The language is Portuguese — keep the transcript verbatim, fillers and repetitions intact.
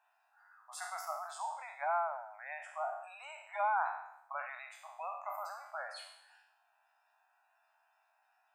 Os sequestradores obrigaram o médico a ligar para a gerente do banco para fazer um empréstimo.